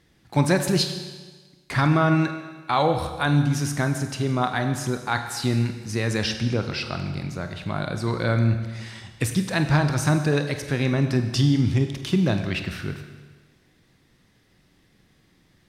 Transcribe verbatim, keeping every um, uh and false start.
Grundsätzlich kann man auch an dieses ganze Thema Einzelaktien sehr, sehr spielerisch rangehen, sage ich mal. Also ähm, es gibt ein paar interessante Experimente, die mit Kindern durchgeführt